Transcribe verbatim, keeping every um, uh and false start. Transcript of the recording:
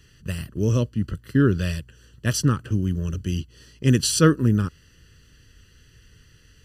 that. We'll help you procure that. That's not who we want to be. And it's certainly not